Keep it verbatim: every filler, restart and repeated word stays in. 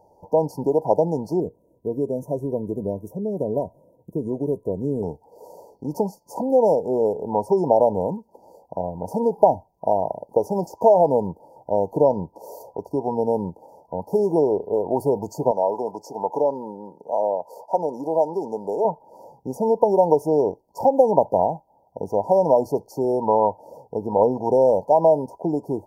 어떤 징계를 받았는지 여기에 대한 사실관계를 명확히 설명해달라 이렇게 요구를 했더니 이천십삼 년에 뭐 소위 말하는 어, 뭐 생일빵, 아, 그러니까 생일 축하하는 어, 그런 어떻게 보면은 어, 케이크를 옷에 묻히거나 얼굴에 묻히고 뭐 그런 어, 하는 일을 하는 게 있는데요. 이 생일빵이란 것을 처음 당해봤다. 그래서 하얀 와이셔츠, 뭐 여기 뭐 얼굴에 까만 초콜릿 케이크